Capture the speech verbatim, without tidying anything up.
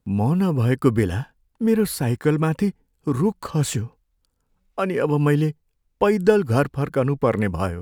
म नभएको बेला मेरो साइकलमाथि रुख खस्यो अनि अब मैले पैदल घर फर्कनु पर्ने भयो।